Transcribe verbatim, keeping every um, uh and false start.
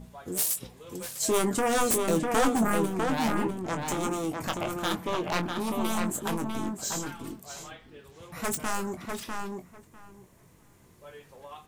She enjoys a good morning run or daily cup of coffee and evenings on the beach. Her husband, husband,